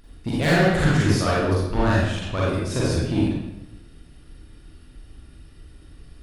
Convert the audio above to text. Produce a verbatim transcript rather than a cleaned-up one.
The arid countryside was blanched by the excessive heat.